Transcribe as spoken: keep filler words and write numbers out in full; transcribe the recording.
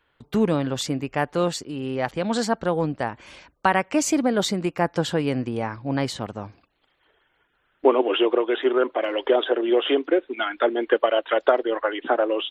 futuro en los sindicatos y hacíamos esa pregunta. ¿Para qué sirven los sindicatos hoy en día, Unai Sordo? Bueno, pues yo creo que sirven para lo que han servido siempre, fundamentalmente para tratar de organizar a los